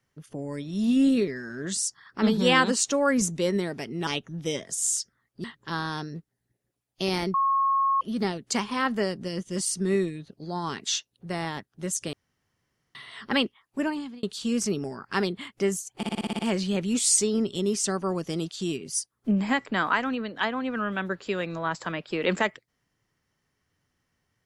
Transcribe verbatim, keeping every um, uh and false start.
for years. I mean, mm-hmm. yeah, the story's been there, but not like this. Um, and, you know, to have the, the, the smooth launch that this game, I mean, we don't have any queues anymore. I mean, does, has, have you seen any server with any queues? Heck no. I don't even, I don't even remember queuing the last time I queued. In fact,